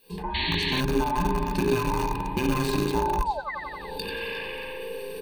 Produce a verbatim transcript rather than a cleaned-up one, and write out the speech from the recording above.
Stand up, together, in our